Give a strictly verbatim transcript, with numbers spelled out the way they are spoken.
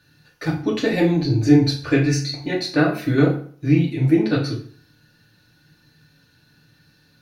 Kaputte Hemden sind prädestiniert dafür, sie im Winter zu